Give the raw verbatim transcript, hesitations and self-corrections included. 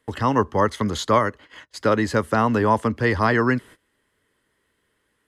counterparts from the start. Studies have found they often pay higher in